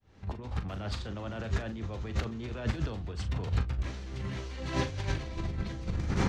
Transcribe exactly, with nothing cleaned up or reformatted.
Manasa na wanarakan iba po itong ni Radyo Don Bosco.